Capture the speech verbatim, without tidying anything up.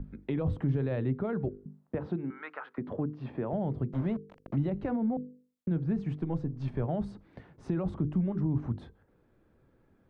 Et lorsque j'allais à l'école, bon, personne ne m'aimait car j'étais trop différent, entre guillemets, mais il n'y a qu'un moment où on ne faisait justement cette différence, c'est lorsque tout le monde jouait au foot.